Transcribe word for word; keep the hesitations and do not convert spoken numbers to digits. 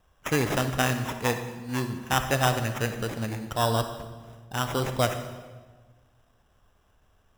True, sometimes if you have to have an insurance person that you can call up, ask those questions.